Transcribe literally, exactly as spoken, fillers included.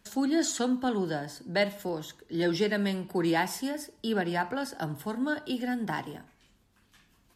Les fulles són peludes, verd fosc, lleugerament coriàcies i variables en forma i grandària.